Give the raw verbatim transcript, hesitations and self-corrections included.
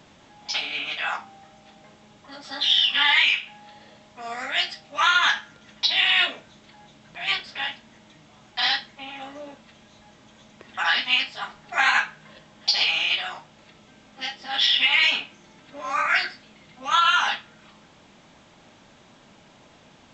Tatum. It's a shame. Or it's one, two, it's good. I need some potato. It's a shame. Or it's one.